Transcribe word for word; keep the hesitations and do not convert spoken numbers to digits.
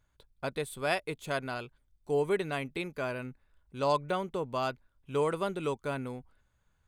ਅਤੇ ਸਵੈ-ਇੱਛਾ ਨਾਲ ਕੋਵਿਡ ਉੱਨੀ ਕਾਰਨ ਲੌਕਡਾਊਨ ਤੋਂ ਬਾਅਦ ਲੋੜਵੰਦ ਲੋਕਾਂ ਨੂੰ